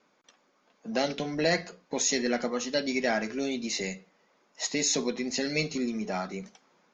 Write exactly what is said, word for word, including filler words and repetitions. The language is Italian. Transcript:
Danton Black possiede la capacità di creare cloni di sé stesso potenzialmente illimitati.